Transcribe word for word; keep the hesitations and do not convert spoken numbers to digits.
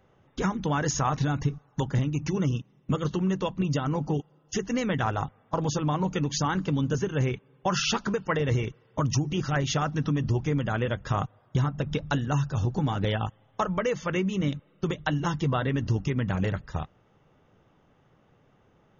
क्या हम तुम्हारे साथ ना थे? वो कहेंगे क्यों नहीं, मगर तुमने तो अपनी जानों को फितने में डाला और मुसलमानों के नुकसान के मुंतजिर रहे और शक में पड़े रहे और झूठी ख्वाहिशात ने तुम्हें धोखे में डाले रखा, यहाँ तक कि अल्लाह का हुक्म आ गया और बड़े फरेबी ने तुम्हें अल्लाह के बारे में धोखे में डाले रखा।